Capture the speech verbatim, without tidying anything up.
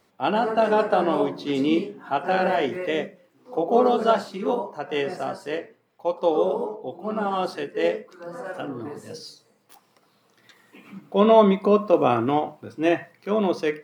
あなた方のうちに働いて志を立てさせことを行わせてくださるのです。この御言葉のですね、今日の説